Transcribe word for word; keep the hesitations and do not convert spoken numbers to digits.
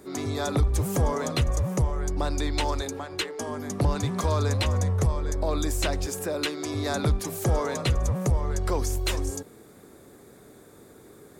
Me, I look to foreign. Monday morning, Monday morning, money calling. All this sight just telling me I look too foreign. Ghost.